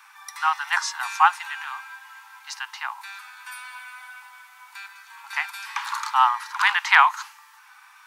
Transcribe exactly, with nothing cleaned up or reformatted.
Now the next uh, fun thing to do is the tail. Okay, uh, when the tail